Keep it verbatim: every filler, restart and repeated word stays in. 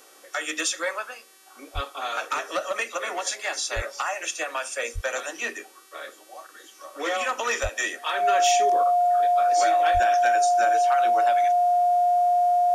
Are you disagreeing with me? Uh, uh, I, let, let me let me once again say yes. I understand my faith better than you do. Right. Well, you don't believe that, do you? I'm not sure. Uh, see, well, I, that, that, is, that is hardly worth having a